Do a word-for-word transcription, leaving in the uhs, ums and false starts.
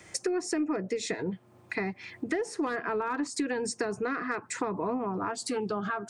Let's do a simple addition. Okay, this one, a lot of students does not have trouble, or a lot of students don't have